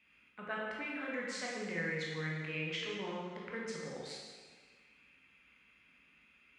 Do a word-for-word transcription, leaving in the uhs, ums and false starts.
About three hundred secondaries were engaged along with the principals.